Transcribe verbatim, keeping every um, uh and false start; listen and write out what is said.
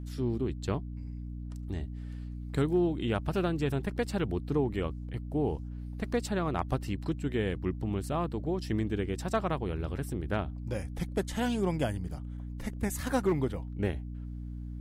수도 있죠. 네. 결국 이 아파트 단지에서는 택배차를 못 들어오게 했고 택배 차량은 아파트 입구 쪽에 물품을 쌓아두고 주민들에게 찾아가라고 연락을 했습니다. 네. 택배 차량이 그런 게 아닙니다. 택배 사가 그런 거죠. 네.